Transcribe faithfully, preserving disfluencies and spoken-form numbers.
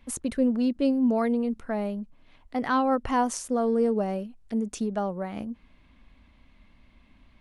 as between weeping, mourning, and praying, an hour passed slowly away, and the tea bell rang.